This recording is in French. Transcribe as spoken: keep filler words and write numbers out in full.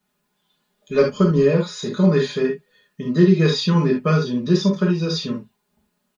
La première, c'est qu'en effet, une délégation n'est pas une décentralisation.